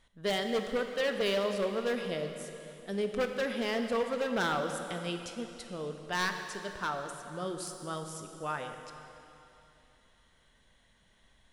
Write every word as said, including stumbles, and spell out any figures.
Then they put their veils over their heads, and they put their hands over their mouths, and they tiptoed back to the palace, most mousy quiet.